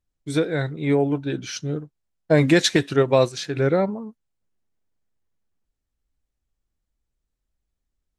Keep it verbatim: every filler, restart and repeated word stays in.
Güzel, yani iyi olur diye düşünüyorum. Yani geç getiriyor bazı şeyleri ama